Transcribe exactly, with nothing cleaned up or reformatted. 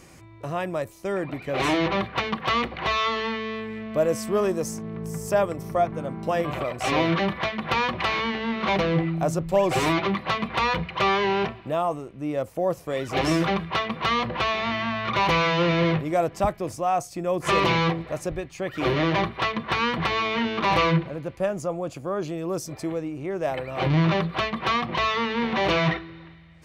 behind my third because, but it's really this seventh fret that I'm playing from, so as opposed to now the, the uh, fourth phrases, you got to tuck those last two notes in. That's a bit tricky, and it depends on which version you listen to whether you hear that or not.